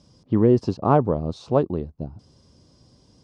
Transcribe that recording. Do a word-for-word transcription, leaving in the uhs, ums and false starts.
He raised his eyebrows slightly at that.